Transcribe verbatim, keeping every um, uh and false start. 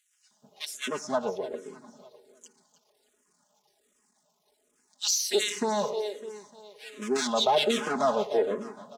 Let's not worry. इससे जो मबादी पैदा होते हैं